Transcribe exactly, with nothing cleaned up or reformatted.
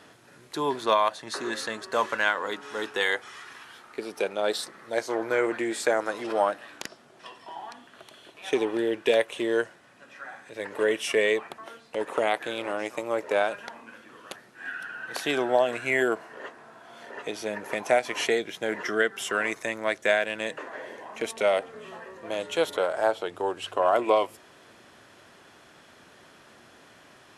dual exhaust. You can see this thing's dumping out right right there. Gives it that nice nice little Nova-Do sound that you want. See the rear deck here is in great shape. No cracking or anything like that. You see the line here is in fantastic shape. There's no drips or anything like that in it. Just a man, just a absolutely gorgeous car. I love